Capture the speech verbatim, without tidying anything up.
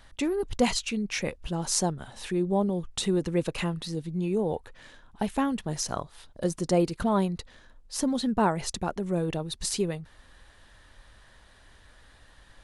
During a pedestrian trip last summer through one or two of the river counties of New York, I found myself, as the day declined, somewhat embarrassed about the road I was pursuing.